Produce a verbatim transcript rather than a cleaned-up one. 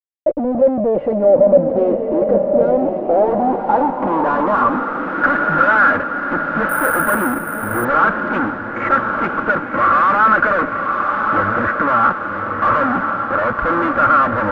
England देशयोः मध्ये एकस्याम् ओडी ऐ क्रीडायां क्रिस् ब्राड इत्यस्य उपरि युवराज सिंह षट् सिक्सर् प्रहारान् अकरोत्, यद्दृष्ट्वा अहं प्रफुल्लितः अभवम्।